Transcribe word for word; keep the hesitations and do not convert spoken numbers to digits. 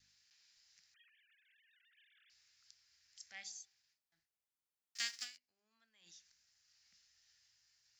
Спасибо. Какой умный.